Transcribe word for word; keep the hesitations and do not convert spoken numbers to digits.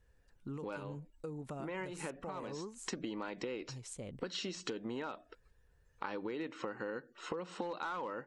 Looking well, over Mary had spoils, promised to be my date, I said, but she stood me up. I waited for her for a full hour